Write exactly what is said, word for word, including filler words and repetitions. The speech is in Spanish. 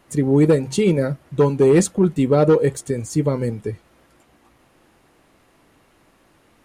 Distribuida en China, donde es cultivado extensivamente.